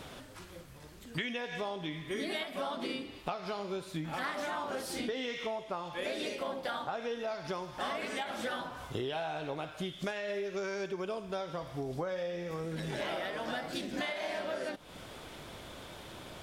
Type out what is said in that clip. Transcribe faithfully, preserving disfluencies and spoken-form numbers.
Lunettes vendues. Lunettes vendues. Argent reçu. Argent reçu. Payé content. Payé content. Avec l'argent. Avec l'argent. Et allons ma petite mère, donne-moi donc de l'argent pour boire. Et allons ma petite mère.